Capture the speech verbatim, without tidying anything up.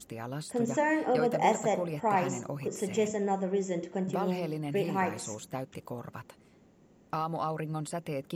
Concern over the asset price could suggest another reason to continue rate hikes. Valheellinen hiljaisuus täytti korvat. Aamuauringon säteet